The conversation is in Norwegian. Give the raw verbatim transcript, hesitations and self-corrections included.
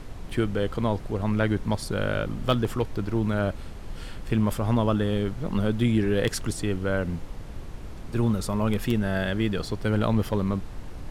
YouTube-kanal hvor han legger ut masse veldig flotte dronefilmer, for han har veldig han har dyr, eksklusiv drone, så han lager fine videoer, så det vil jeg anbefale meg